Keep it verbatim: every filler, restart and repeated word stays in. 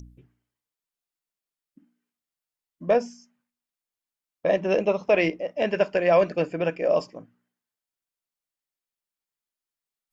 بس فانت انت تختار ايه، انت تختار ايه، او انت كنت في بالك ايه اصلا؟